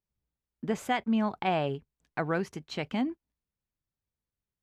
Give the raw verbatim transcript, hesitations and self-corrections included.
The set meal A, a roasted chicken.